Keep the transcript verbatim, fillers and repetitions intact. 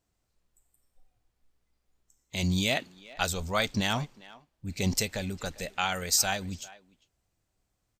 And yet, as of right now, we can take a look at the R S I, which